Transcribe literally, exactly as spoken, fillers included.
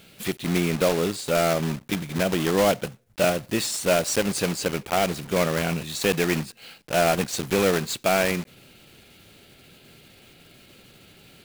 fifty million dollars. Um, big, big number, you're right, but uh, this uh, seven seven seven partners have gone around, as you said, they're in, uh, I think, Sevilla in Spain,